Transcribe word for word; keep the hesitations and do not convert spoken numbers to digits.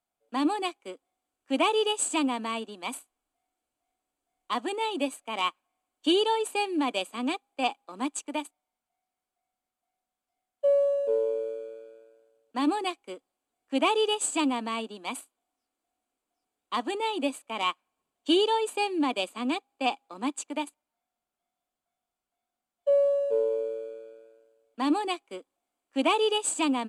まもなく下り列車が参ります。危ないですから、黄色い線まで下がってお待ちください。まもなく下り列車が参ります。危ないですから、黄色い線まで下がってお待ちください。まもなく下り列車が